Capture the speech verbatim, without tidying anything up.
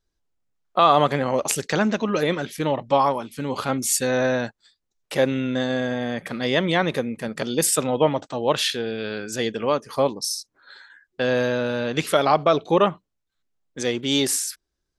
اه ما كان هو اصل الكلام ده كله ايام ألفين وأربعة و2005. كان آه، كان ايام يعني كان كان كان لسه الموضوع ما تطورش آه، زي دلوقتي خالص. آه، ليك في العاب بقى الكوره زي بيس.